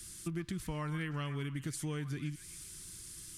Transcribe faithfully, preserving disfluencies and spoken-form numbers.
little bit too far, and then they run with it because Floyd's a